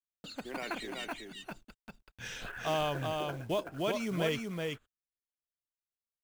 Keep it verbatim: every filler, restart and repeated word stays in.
You're not shooting. You're not shooting. Um, um, what what, what do you make? What do you make